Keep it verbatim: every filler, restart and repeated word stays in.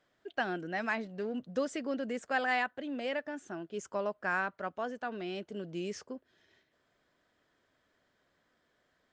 Cantando, né, mas do do segundo disco ela é a primeira canção, quis colocar propositalmente no disco.